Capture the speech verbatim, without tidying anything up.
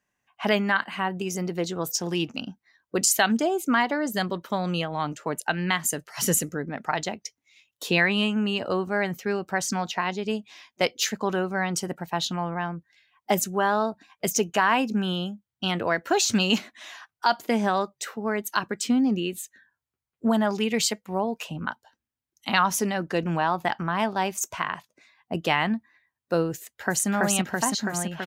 had I not had these individuals to lead me, which some days might have resembled pulling me along towards a massive process improvement project, carrying me over and through a personal tragedy that trickled over into the professional realm, as well as to guide me and or push me up the hill towards opportunities when a leadership role came up. I also know good and well that my life's path, again, both personally Person, and professionally, personally